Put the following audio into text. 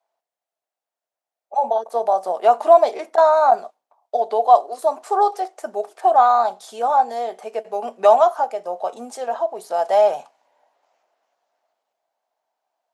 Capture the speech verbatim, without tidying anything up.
어 맞아, 맞아. 야 그러면 일단 어 너가 우선 프로젝트 목표랑 기한을 되게 명 명확하게 너가 인지를 하고 있어야 돼.